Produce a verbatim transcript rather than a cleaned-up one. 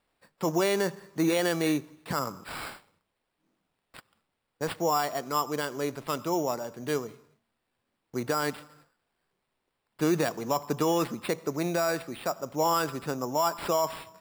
for when the enemy comes. That's why at night we don't leave the front door wide open, do we? We don't do that. We lock the doors, we check the windows, we shut the blinds, we turn the lights off,